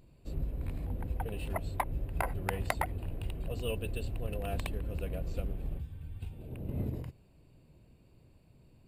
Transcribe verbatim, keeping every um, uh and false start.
finishers of the race. I was a little bit disappointed last year because I got seventh.